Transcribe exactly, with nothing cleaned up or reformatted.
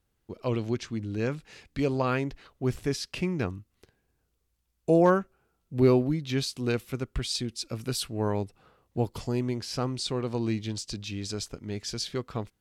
out of which we live, be aligned with this kingdom? Or will we just live for the pursuits of this world while claiming some sort of allegiance to Jesus that makes us feel comfortable